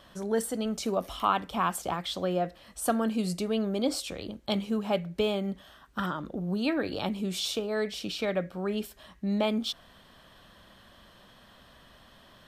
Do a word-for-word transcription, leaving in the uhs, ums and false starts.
listening to a podcast actually of someone who's doing ministry and who had been um, weary and who shared, she shared a brief mention